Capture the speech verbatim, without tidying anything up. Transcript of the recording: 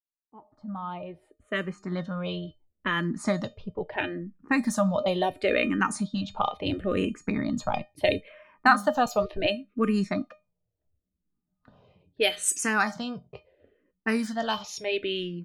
optimize service delivery um, so that people can focus on what they love doing. And that's a huge part of the employee experience, right? So that's the first one for me. What do you think? Yes. So I think over the last maybe